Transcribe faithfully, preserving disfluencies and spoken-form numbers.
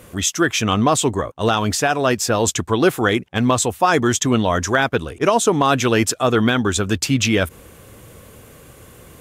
restriction on muscle growth, allowing satellite cells to proliferate and muscle fibers to enlarge rapidly. It also modulates other members of the T G F